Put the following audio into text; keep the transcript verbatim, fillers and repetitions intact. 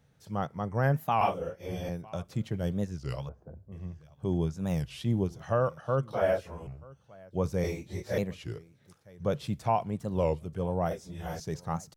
my, my grandfather and a teacher named Missus Ellison, mm-hmm. who was, man, she was, her, her classroom was a dictatorship, but she taught me to love the Bill of Rights and the United States Constitution.